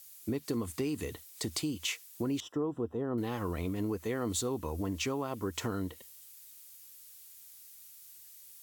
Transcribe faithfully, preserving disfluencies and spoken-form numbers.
Miktam of David, to teach, when he strove with Aram Naharaim and with Aram Zobah when Joab returned.